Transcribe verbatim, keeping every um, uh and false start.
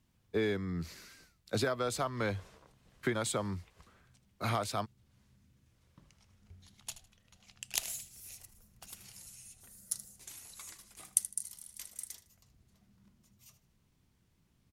Øhm, altså, jeg har været sammen med kvinder, som har samme...